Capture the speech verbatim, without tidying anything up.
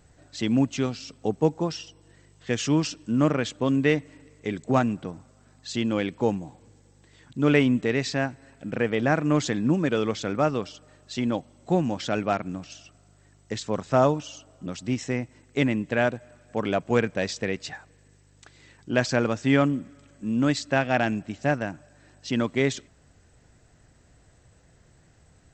Si muchos o pocos, Jesús no responde el cuánto, sino el cómo. No le interesa revelarnos el número de los salvados, sino cómo salvarnos. Esforzaos, nos dice, en entrar por la puerta estrecha. La salvación no está garantizada, sino que es